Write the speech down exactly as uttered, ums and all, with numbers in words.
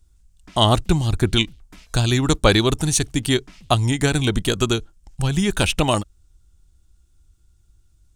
Art മാർക്കറ്റിൽ കലയുടെ പരിവർത്തനശക്തിക്ക് അംഗീകാരം ലഭിക്കാത്തത് വലിയ കഷ്ടമാണ്.